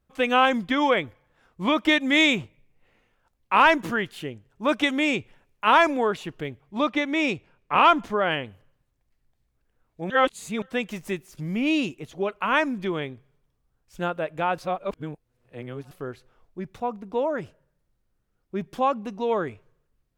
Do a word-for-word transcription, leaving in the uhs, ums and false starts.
something I'm doing. Look at me. I'm preaching. Look at me. I'm worshiping. Look at me. I'm praying. When you think it's, it's me, it's what I'm doing. It's not that God saw, oh, and it was the first. We plug the glory. We plug the glory.